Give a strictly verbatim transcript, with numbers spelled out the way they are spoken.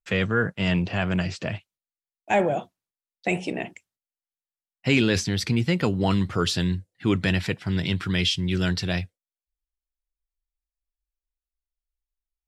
favor and have a nice day. I will. Thank you, Nick. Hey, listeners, can you think of one person who would benefit from the information you learned today?